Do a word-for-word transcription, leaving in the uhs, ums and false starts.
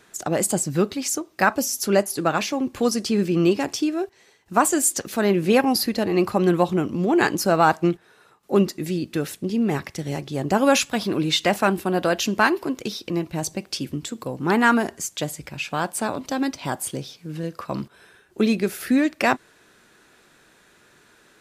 Aber ist das wirklich so? Gab es zuletzt Überraschungen, positive wie negative? Was ist von den Währungshütern in den kommenden Wochen und Monaten zu erwarten? Und wie dürften die Märkte reagieren? Darüber sprechen Uli Stephan von der Deutschen Bank und ich in den Perspektiven to go. Mein Name ist Jessica Schwarzer und damit herzlich willkommen. Uli, gefühlt gab